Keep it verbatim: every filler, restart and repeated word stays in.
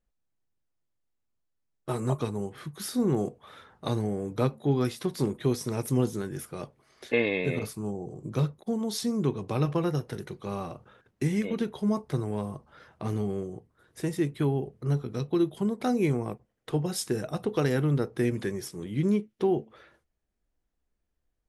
あ、なんかあの、複数の、あの、学校が一つの教室に集まるじゃないですか。だからええその、学校の進路がバラバラだったりとか、英語でええ困ったのは、あの、先生今日、なんか学校でこの単元は飛ばして後からやるんだって、みたいにそのユニット